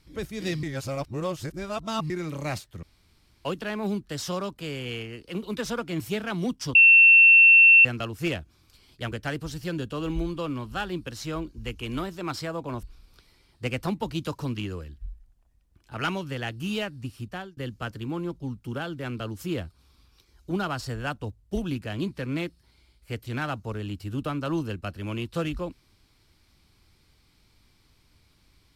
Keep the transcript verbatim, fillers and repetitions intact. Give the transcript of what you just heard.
especie de megasalabro se te da para ir el rastro. Hoy traemos un tesoro que un tesoro que encierra mucho de Andalucía. Y aunque está a disposición de todo el mundo, nos da la impresión de que no es demasiado conocido, de que está un poquito escondido él. Hablamos de la Guía Digital del Patrimonio Cultural de Andalucía, una base de datos pública en Internet gestionada por el Instituto Andaluz del Patrimonio Histórico